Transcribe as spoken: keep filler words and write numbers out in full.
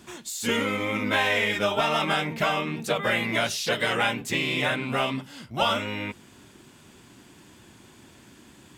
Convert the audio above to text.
Soon may the Wellerman come to bring us sugar and tea and rum. One